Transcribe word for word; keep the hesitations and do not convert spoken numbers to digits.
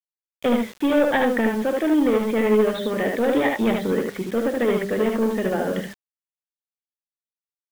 Steele alcanzó prominencia debido a su oratoria y a su exitosa trayectoria conservadora.